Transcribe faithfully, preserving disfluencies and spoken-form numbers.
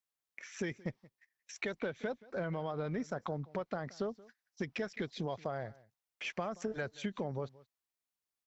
c'est ce que tu as fait à un moment donné, ça compte pas tant que ça. C'est qu'est-ce que tu vas faire. Puis je pense que c'est là-dessus qu'on va